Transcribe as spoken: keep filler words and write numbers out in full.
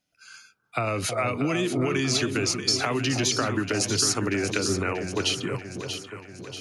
Of uh, what is, what is your business? How would you describe your business to somebody that doesn't know what you do?